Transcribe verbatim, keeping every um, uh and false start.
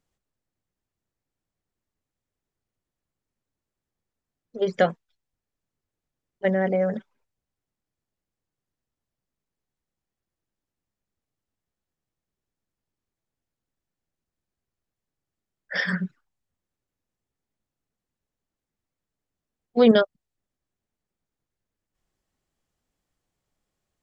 Listo. Bueno, dale de una. Uy, no.